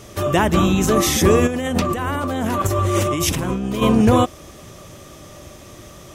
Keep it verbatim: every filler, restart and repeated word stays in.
da diese schöne Dame hat, ich kann ihn nur